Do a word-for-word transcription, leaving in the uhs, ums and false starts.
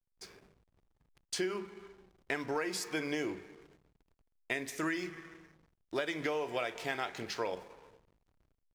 Two, embrace the new. And three, letting go of what I cannot control.